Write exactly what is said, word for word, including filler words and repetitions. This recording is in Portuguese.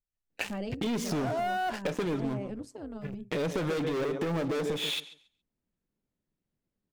Parei. Isso! Ah, essa mesmo. É, eu não sei o nome. Essa velha, ela tem uma dessas.